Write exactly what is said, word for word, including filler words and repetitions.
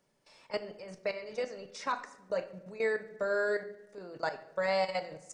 and his bandages, and he chucks like weird bird food, like bread and